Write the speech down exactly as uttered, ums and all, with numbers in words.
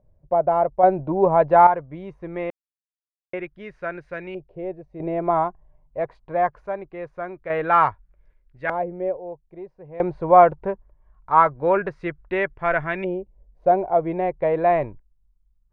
पदार्पण दू हजार बीस में अमेरिकी सनसनीखेज सिनेमा एक्सट्रैक्शन के संग कयलाह, जाहिमे ओ क्रिस हेम्सवर्थ आ गोल्डशिफ्टे फरहनी संग अभिनय कयलनि।